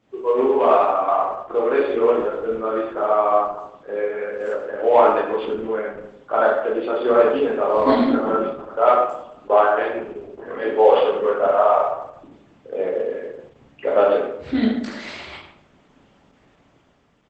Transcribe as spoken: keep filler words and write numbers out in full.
a progresio ikasten dabiltza egoaldeko zenuen karakterizazioarekin eta da ba hemen hemengo zenduetara garatzen.